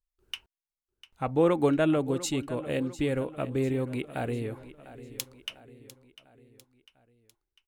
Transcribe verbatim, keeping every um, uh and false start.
Aboro go ndalo gochiko en piero abiriyo gi ariyo.